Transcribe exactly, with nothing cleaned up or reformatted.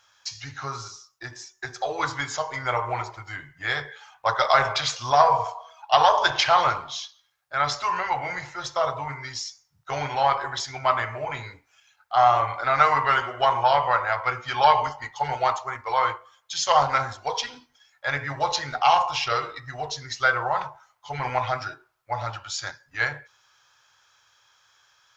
because it's it's always been something that I wanted to do. Yeah, like I, I just love I love the challenge, and I still remember when we first started doing this, going live every single Monday morning. Um, and I know we've only got one live right now, but if you're live with me, comment one twenty below, just so I know who's watching. And if you're watching the after show, if you're watching this later on, comment one hundred, one hundred percent. Yeah.